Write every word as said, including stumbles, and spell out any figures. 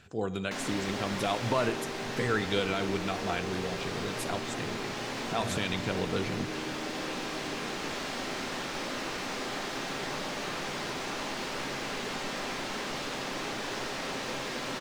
before the next season comes out, but it's very good, and I would not mind rewatching it. It's outstanding, outstanding yeah. television.